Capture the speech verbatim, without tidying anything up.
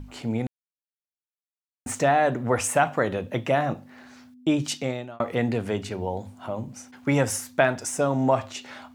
community. Instead, we're separated again, each in our individual homes. We have spent so much